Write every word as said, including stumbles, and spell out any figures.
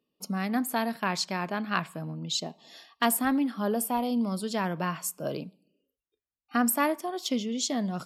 مطمئنم سر خرج کردن حرفمون میشه. از همین حالا سر این موضوع جر و بحث داریم. همسرتان رو چجوری شناخت؟